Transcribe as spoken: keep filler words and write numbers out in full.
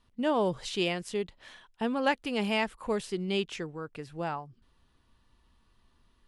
No, she answered. I'm electing a half course in nature work as well.